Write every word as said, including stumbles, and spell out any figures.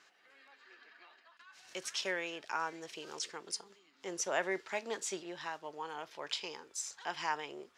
it's carried on